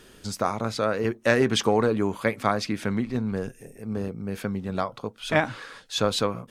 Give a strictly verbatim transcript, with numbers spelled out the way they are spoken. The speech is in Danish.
starter, så er Ebbe Skårdal jo rent faktisk i familien med, med, med familien Laudrup. Så, ja. så, så